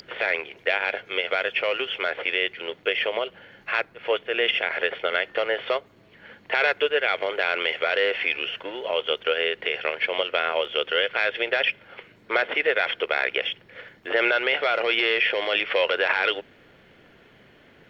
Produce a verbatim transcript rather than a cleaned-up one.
سنگین در محور چالوس مسیر جنوب به شمال حد فاصله شهرستانک تا نسا، تردد روان در محور فیروزکوه، آزادراه تهران شمال و آزادراه قزوین دشت، مسیر رفت و برگشت. ضمناً محورهای شمالی فاقد هر